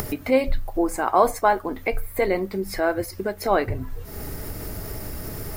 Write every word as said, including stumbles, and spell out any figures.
Qualität, großer Auswahl und exzellentem Service überzeugen.